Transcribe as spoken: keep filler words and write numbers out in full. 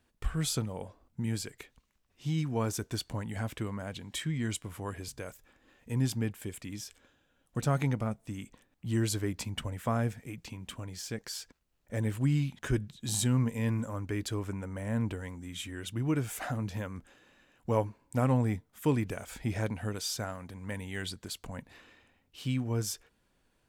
personal music. He was, at this point, you have to imagine, two years before his death, in his mid-fifties. We're talking about the years of eighteen twenty-five, eighteen twenty-six. And if we could zoom in on Beethoven the man during these years, we would have found him, well, not only fully deaf, he hadn't heard a sound in many years at this point. He was